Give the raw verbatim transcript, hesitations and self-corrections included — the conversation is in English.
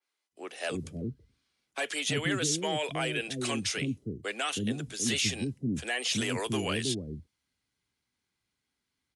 would help. Hi, P J. We're a small island country. We're not in the position, financially or otherwise,